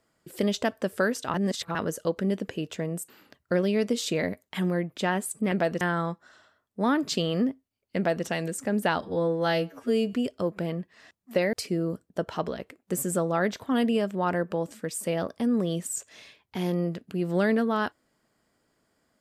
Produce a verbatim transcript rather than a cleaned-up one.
Finished up the first on the shop was open to the patrons earlier this year, and we're just now by the now launching, and by the time this comes out, will likely be open there to the public. This is a large quantity of water both for sale and lease, and we've learned a lot